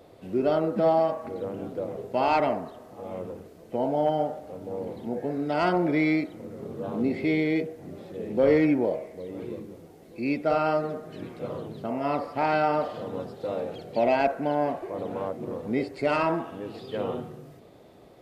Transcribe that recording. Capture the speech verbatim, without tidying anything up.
दुरंत पारम तमो मुकुंदांग्री निशे वैव ईतां समास्थाय परात्मा निश्चाम